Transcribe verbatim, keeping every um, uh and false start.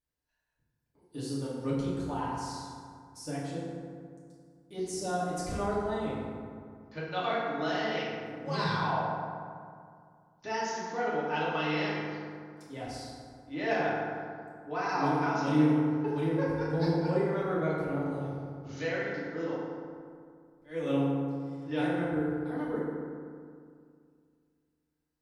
This is the rookie class section. It's uh, it's Kennard Lang. Kennard Lang. Wow. Yeah. That's incredible. Out of Miami. Yes. Yeah. Wow. What, How's what, do you, what, do you, what, what do you remember about Kennard Lang? Very little. Very little. Yeah. I remember. I remember